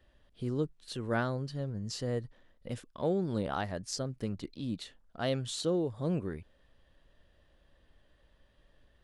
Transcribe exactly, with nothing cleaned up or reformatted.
He looked around him and said, "If only I had something to eat. I am so hungry."